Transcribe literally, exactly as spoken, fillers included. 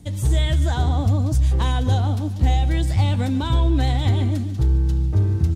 It says, oh, I love Paris every moment.